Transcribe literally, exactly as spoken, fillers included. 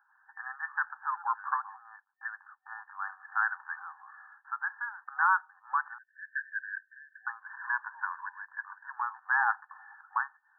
And in this episode, we're approaching it through the age-length side of things. So this is not much of a transition. Explain this episode, which took a few months back, might